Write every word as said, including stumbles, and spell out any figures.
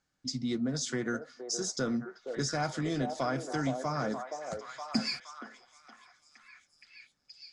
T D administrator system this afternoon at five thirty-five.